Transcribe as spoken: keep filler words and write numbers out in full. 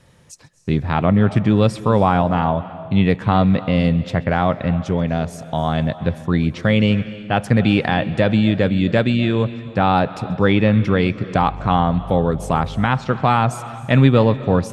that you've had on your to-do list for a while now. You need to come and check it out and join us on the free training. That's going to be at www.bradendrake.com forward slash masterclass. And we will, of course,